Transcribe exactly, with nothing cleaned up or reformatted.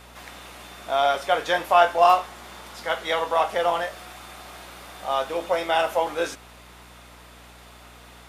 Uh, it's got a Gen five block. It's got the Edelbrock head on it. Uh, dual plane manifold. This